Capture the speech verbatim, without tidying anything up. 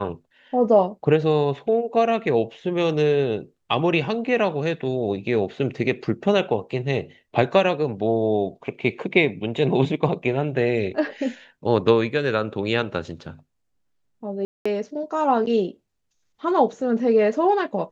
맞아. 그래서 손가락이 없으면은 아무리 한 개라고 해도 이게 없으면 되게 불편할 것 같긴 해. 발가락은 뭐 그렇게 크게 문제는 없을 것 같긴 한데, 어, 너 의견에 난 동의한다, 진짜. 맞아. 이게 손가락이 하나 없으면 되게 서운할 것 같아.